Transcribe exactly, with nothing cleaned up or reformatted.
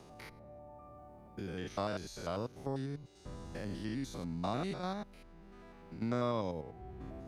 Did they try to sell it for you? And give you some money back? No.